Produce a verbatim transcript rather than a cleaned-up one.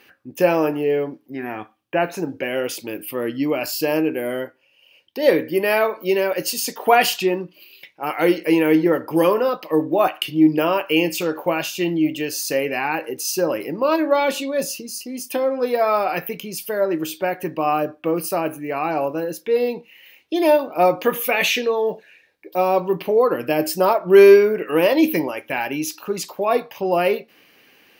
I'm telling you, you know, that's an embarrassment for a U S senator. Dude, you know, you know, it's just a question. Uh, are you, you know, you're a grown-up or what? Can you not answer a question? You just say that? It's silly. And Manu Raju is, he's, he's totally, uh, I think he's fairly respected by both sides of the aisle as being, you know, a professional uh, reporter that's not rude or anything like that. He's, he's quite polite.